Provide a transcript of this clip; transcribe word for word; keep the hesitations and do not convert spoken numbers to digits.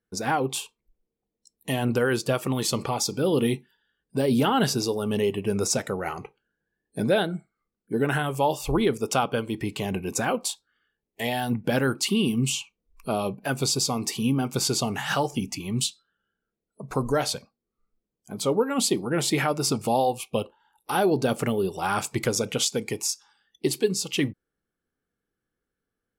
is out. And there is definitely some possibility that Giannis is eliminated in the second round. And then you're going to have all three of the top M V P candidates out and better teams, uh, emphasis on team, emphasis on healthy teams, uh, progressing. And so we're going to see. We're going to see how this evolves, but I will definitely laugh because I just think it's it's been such a